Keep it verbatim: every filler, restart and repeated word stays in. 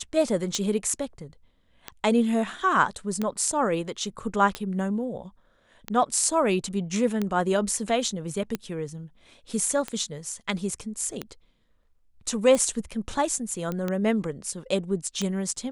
better than she had expected, and in her heart was not sorry that she could like him no more, not sorry to be driven by the observation of his epicurism, his selfishness, and his conceit, to rest with complacency on the remembrance of Edward's generous temper.